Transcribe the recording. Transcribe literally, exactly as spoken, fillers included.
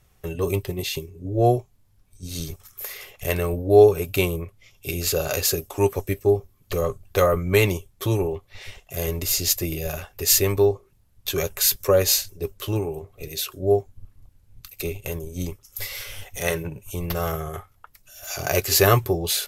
and low intonation, wo yi. And then wo again is uh, it's a group of people. There are there are many, plural, and this is the uh, the symbol to express the plural. It is wo, okay, and yi. And in uh, uh, examples